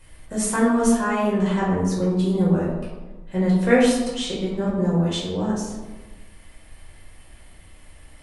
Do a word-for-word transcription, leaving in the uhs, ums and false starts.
The sun was high in the heavens when Jean awoke, and at first she did not know where she was.